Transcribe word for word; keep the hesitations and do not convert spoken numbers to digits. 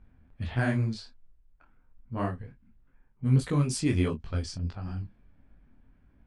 It hangs. Margaret, we must go and see the old place sometime.